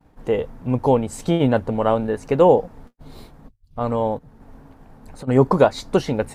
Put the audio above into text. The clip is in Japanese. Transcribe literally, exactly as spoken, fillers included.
って向こうに好きになってもらうんですけど、あのその欲が、嫉妬心が